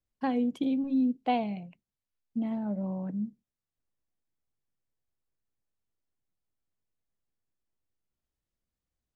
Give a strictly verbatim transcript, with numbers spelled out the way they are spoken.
ไทยที่มีแต่หน้าร้อน